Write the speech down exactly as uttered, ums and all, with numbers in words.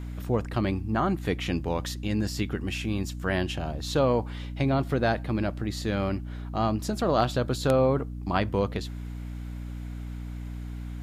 forthcoming nonfiction books in the Secret Machines franchise. So hang on for that, coming up pretty soon. Um, since our last episode, my book has